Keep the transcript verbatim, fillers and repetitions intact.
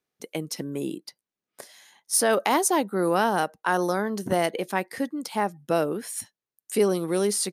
and to meet. So as I grew up, I learned that if I couldn't have both, feeling really secure